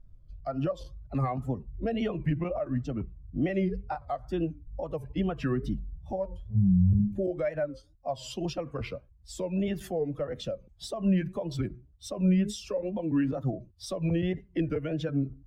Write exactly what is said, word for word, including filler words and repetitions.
unjust, and harmful. Many young people are reachable. Many are acting out of immaturity, hurt, poor guidance, or social pressure. Some need form correction. Some need counseling. Some need strong boundaries at home. Some need intervention